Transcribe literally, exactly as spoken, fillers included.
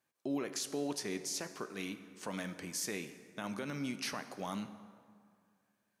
all exported separately from M P C. Now I'm going to mute track one.